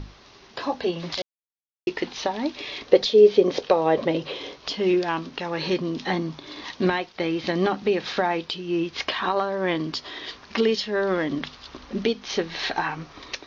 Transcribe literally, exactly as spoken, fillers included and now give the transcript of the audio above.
copying her, you could say, but she's inspired me to um, go ahead and, and make these and not be afraid to use colour and glitter and bits of um,